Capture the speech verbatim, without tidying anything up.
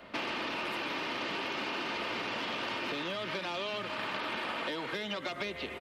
Señor senador Eugenio Capeche.